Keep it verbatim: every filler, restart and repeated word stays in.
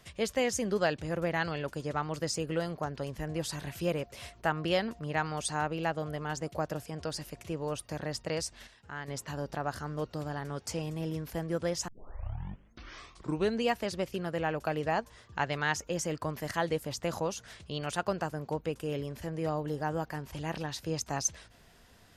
Este es sin duda el peor verano en lo que llevamos de siglo en cuanto a incendios se refiere. También miramos a Ávila, donde más de cuatrocientos efectivos terrestres han estado trabajando toda la noche en el incendio de San... Rubén Díaz es vecino de la localidad, además es el concejal de festejos y nos ha contado en COPE que el incendio ha obligado a cancelar las fiestas.